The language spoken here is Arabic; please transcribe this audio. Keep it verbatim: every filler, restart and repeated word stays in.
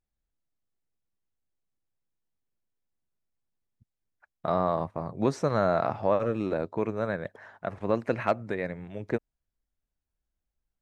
اه فاهم. بص انا حوار الكور ده انا يعني انا فضلت لحد يعني ممكن